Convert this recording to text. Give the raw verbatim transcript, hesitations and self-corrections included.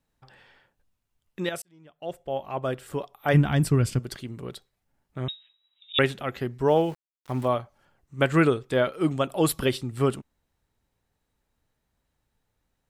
in erster Linie Aufbauarbeit für einen Einzelwrestler betrieben wird. Ne? Rated R K Bro haben wir Matt Riddle, der irgendwann ausbrechen wird.